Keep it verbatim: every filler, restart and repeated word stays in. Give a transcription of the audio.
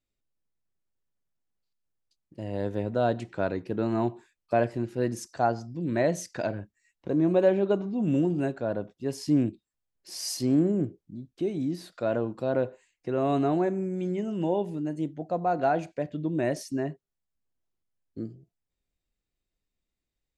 É verdade, cara. E querendo ou não, o cara querendo fazer descaso do Messi, cara. Pra mim é o melhor jogador do mundo, né, cara? Porque assim, sim, e que isso, cara? O cara, querendo ou não, é menino novo, né? Tem pouca bagagem perto do Messi, né? Hum.